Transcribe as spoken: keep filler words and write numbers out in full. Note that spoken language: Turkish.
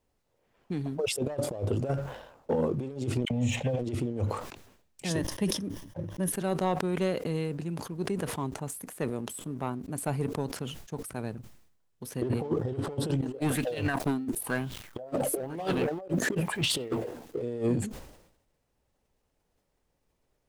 Hı hı. Ama işte Godfather'da o birinci film, bence film yok. İşte Evet, peki mesela daha böyle e, bilim kurgu değil de fantastik seviyor musun? Ben mesela Harry Potter çok severim bu Harry, seriyi. Po- Harry Potter Ya da güzel. Yüzüklerin Evet. Efendisi Ya onlar, vesaire. onlar kült işte. Ee,